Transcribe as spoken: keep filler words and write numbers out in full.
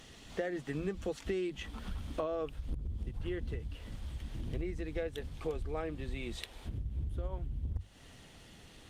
That is the nymphal stage of the deer tick. And these are the guys that cause Lyme disease. So,